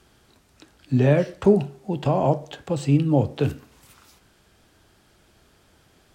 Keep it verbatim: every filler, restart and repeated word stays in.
Lært ho å ta att på sin måte.